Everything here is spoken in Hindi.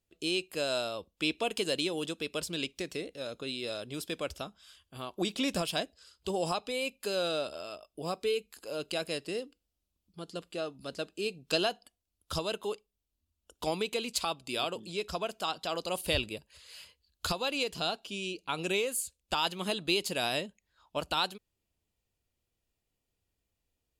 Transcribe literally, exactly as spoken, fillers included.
एक पेपर के ज़रिए, वो जो पेपर्स में लिखते थे, कोई न्यूज़पेपर था, हाँ वीकली था शायद, तो वहाँ पे एक वहाँ पे एक क्या कहते मतलब क्या मतलब एक गलत खबर को कॉमिकली छाप दिया और ये खबर चारों तरफ फैल गया। खबर ये था कि अंग्रेज़ ताजमहल बेच रहा है और ताज